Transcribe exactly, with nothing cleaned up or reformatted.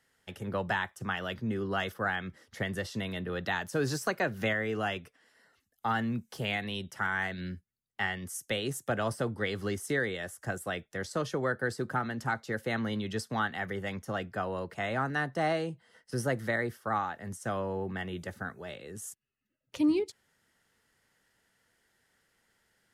I can go back to my like new life where I'm transitioning into a dad. So it was just like a very like uncanny time and space, but also gravely serious because like there's social workers who come and talk to your family and you just want everything to like go okay on that day. So it's like very fraught in so many different ways. Can you